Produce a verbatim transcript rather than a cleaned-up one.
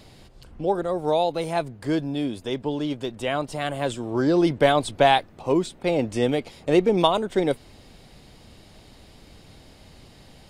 Morgan, overall, they have good news. They believe that downtown has really bounced back post-pandemic, and they've been monitoring a